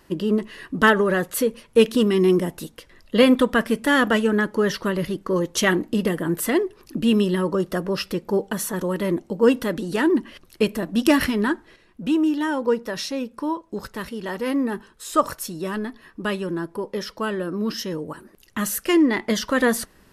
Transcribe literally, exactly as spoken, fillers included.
egin baloratze ekimenengatik. Lehen topaketa Baionako Eskualerriko etxean iragantzen, bi mila hogeita bosteko azaroaren hogeita bian, eta bigarrena, bi mila hogeita seiko urtahilaren zortzian Baionako Eskual Museoan. Azken eskuaraz